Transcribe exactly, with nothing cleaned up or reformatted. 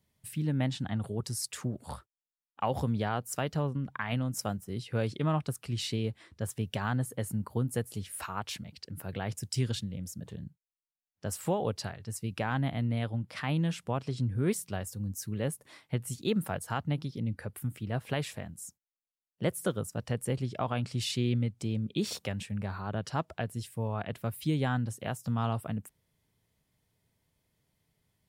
viele Menschen ein rotes Tuch. Auch im Jahr zweitausendeinundzwanzig höre ich immer noch das Klischee, dass veganes Essen grundsätzlich fad schmeckt im Vergleich zu tierischen Lebensmitteln. Das Vorurteil, dass vegane Ernährung keine sportlichen Höchstleistungen zulässt, hält sich ebenfalls hartnäckig in den Köpfen vieler Fleischfans. Letzteres war tatsächlich auch ein Klischee, mit dem ich ganz schön gehadert habe, als ich vor etwa vier Jahren das erste Mal auf eine